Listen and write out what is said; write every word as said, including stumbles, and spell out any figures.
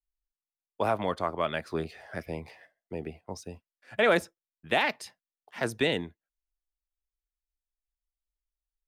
We'll have more to talk about next week, I think. Maybe. We'll see. Anyways, that has been